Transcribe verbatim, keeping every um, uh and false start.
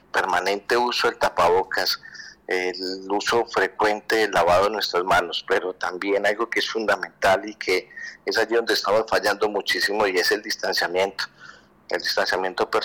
permanente uso del tapabocas, el uso frecuente del lavado de nuestras manos, pero también algo que es fundamental y que es allí donde estamos fallando muchísimo, y es el distanciamiento, el distanciamiento